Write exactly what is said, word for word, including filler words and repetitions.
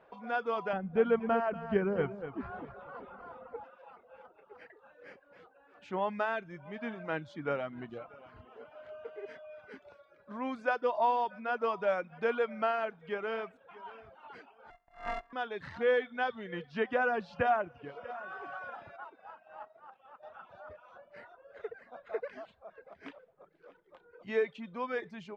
ندادن، دل مرد گرفت. شما مردید میدونید من چی دارم میگم. روز زد و آب ندادن، دل مرد گرفت. عمل خیر نبینی جگرش درد گرفت. یکی دو بیتشو